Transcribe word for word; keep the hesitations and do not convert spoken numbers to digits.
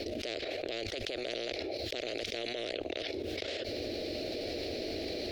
että vaan tekemällä parannetaan maailmaa.